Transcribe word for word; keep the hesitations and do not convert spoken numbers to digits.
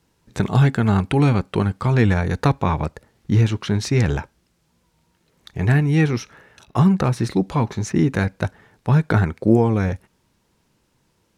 Sitten aikanaan tulevat tuonne Galileaan ja tapaavat Jeesuksen siellä. Ja näin Jeesus antaa siis lupauksen siitä, että vaikka hän kuolee,